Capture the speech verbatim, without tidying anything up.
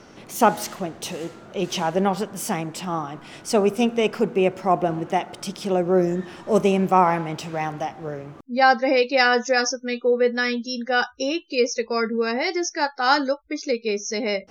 subsequent to each other, not at the same time. So we think there could be a problem with that particular room or the environment around that room. याद रहे कि आज रियासत में Covid nineteen का एक case record हुआ है जिसका ताल्लुक पिछले केस से है।